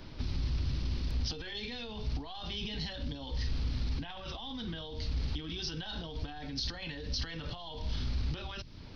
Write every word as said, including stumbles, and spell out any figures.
So there you go, raw vegan hemp milk. Now with almond milk, you would use a nut milk bag and strain it, strain the pulp, but with